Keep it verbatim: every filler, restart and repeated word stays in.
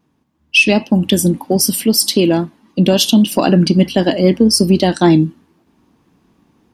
Schwerpunkte sind große Flusstäler, in Deutschland vor allem die mittlere Elbe sowie der Rhein.